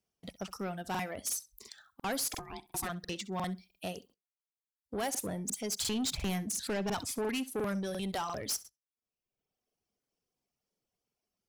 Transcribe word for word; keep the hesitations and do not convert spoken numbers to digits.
of coronavirus. Our story is on page one A. Westlands has changed hands for about forty-four million dollars.